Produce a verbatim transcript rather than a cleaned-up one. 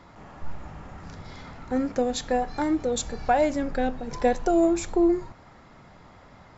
антошка антошка пойдем копать картошку